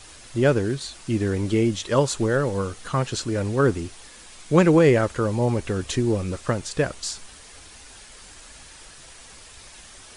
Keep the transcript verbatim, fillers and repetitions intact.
The others, either engaged elsewhere or consciously unworthy, went away after a moment or two on the front steps.